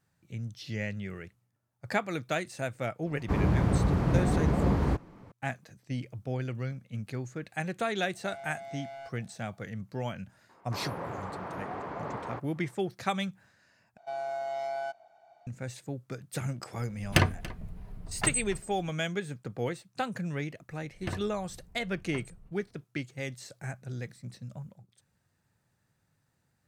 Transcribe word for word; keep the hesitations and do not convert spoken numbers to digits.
in January. A couple of dates have uh, already been announced. Thursday the fourth at the Boiler Room in Guildford, and a day later at the Prince Albert in Brighton. I'm sure Warrington Country Club will be forthcoming. Festival, but don't quote me on that. Sticking with former members of The Boys, Duncan Reid played his last ever gig with the Big Heads at the Lexington on October.